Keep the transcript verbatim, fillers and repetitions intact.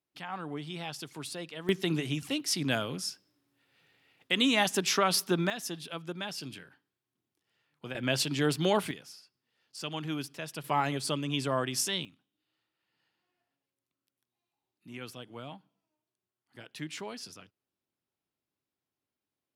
encounter where he has to forsake everything that he thinks he knows, and he has to trust the message of the messenger. Well, that messenger is Morpheus, someone who is testifying of something he's already seen. Neo's like, well, I got two choices. I